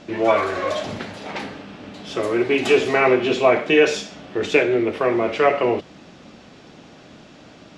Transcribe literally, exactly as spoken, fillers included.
water in it. So it'll be just mounted just like this, or sitting in the front of my truck on